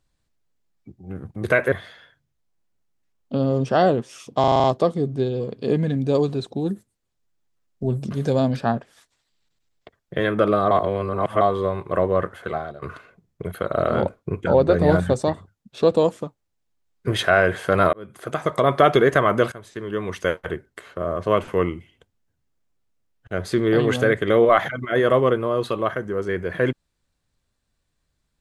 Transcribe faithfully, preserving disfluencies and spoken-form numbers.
بتاعت ايه؟ أه مش عارف، اعتقد امينيم ده اولد سكول، والجديدة بقى مش عارف. يعني ده اللي انا اعرفه انه اعظم رابر في العالم. هو فانت هو ده الدنيا توفى عارف صح؟ إيه. مش هو توفى؟ مش عارف، انا فتحت القناه بتاعته لقيتها معديه ال خمسين مليون مشترك، فصباح الفل. خمسين مليون ايوه ايوه. مشترك اللي هو حلم اي رابر ان هو يوصل لواحد يبقى زي ده، حلم.